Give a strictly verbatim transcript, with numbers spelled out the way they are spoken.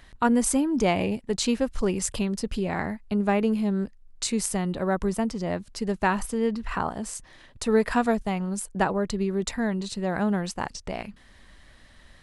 On the same day, the chief of police came to Pierre, inviting him to send a representative to the Faceted Palace to recover things that were to be returned to their owners that day.